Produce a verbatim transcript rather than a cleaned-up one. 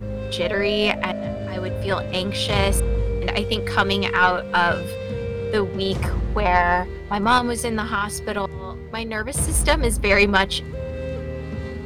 jittery and I would feel anxious. And I think coming out of the week where my mom was in the hospital, my nervous system is very much